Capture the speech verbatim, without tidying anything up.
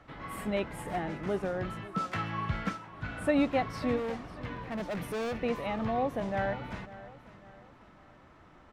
snakes and lizards. So you get to kind of observe these animals and their